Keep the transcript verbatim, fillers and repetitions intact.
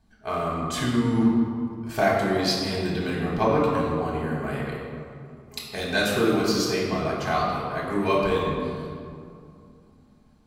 Um, two factories in the Dominican Republic and one here in Miami. And that's really what sustained my like childhood. I grew up in